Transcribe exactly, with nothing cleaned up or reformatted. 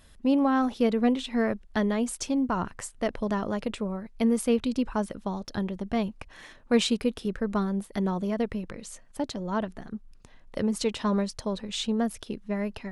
Meanwhile, he had rented her a nice tin box that pulled out like a drawer in the safety deposit vault under the bank, where she could keep her bonds and all the other papers, such a lot of them, that Mister Chalmers told her she must keep very carefully.